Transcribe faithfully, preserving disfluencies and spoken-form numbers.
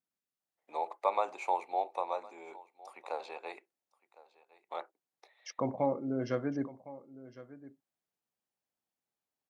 Donc pas mal de changements, pas mal de trucs à gérer. Ouais. Je comprends le j'avais des